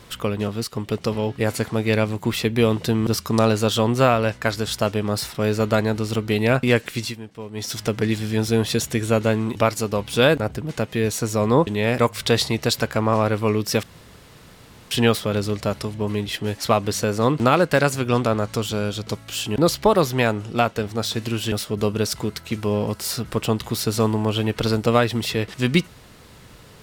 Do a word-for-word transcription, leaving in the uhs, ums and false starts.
szkoleniowy skompletował Jacek Magiera wokół siebie, on tym doskonale zarządza, ale każdy w sztabie ma swoje zadania do zrobienia. I jak widzimy po miejscu w tabeli, wywiązują się z tych zadań bardzo dobrze na tym etapie sezonu. Nie? Rok wcześniej też taka mała rewolucja przyniosła rezultatów, bo mieliśmy słaby sezon. No ale teraz wygląda na to, że, że to przyniosło. No sporo zmian latem w naszej drużynie przyniosło dobre skutki, bo od początku sezonu może nie prezentowaliśmy się wybitnie